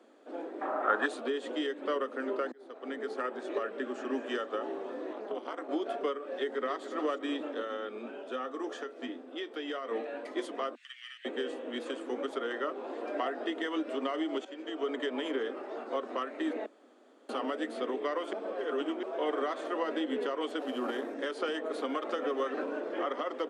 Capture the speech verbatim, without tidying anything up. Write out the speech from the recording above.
जिस देश की एकता और अखंडता के सपने के साथ इस पार्टी को शुरू किया था, तो हर बूथ पर एक राष्ट्रवादी जागरूक शक्ति ये तैयार हो, इस बात पर विशेष फोकस रहेगा। पार्टी केवल चुनावी मशीनरी बन के नहीं रहे और पार्टी सामाजिक सरोकारों से और राष्ट्रवादी विचारों से भी जुड़े, ऐसा एक समर्थक वर्ग और हर